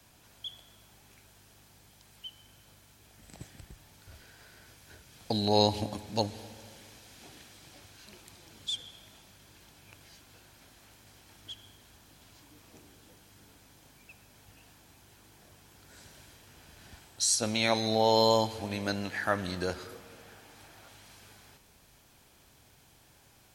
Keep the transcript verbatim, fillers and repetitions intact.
الله أكبر. سمع الله لمن حمده.